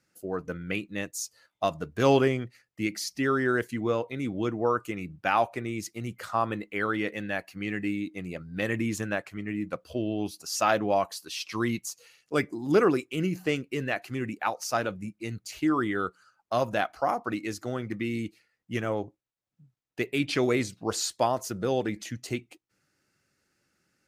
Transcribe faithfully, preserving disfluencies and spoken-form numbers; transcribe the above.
for the maintenance of the building, the exterior, if you will, any woodwork, any balconies, any common area in that community, any amenities in that community, the pools, the sidewalks, the streets, like literally anything in that community outside of the interior of that property is going to be, you know, the H O A's responsibility to take